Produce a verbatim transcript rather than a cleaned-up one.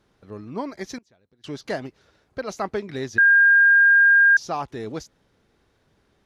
non essenziale per i suoi schemi. Per la stampa inglese, passate West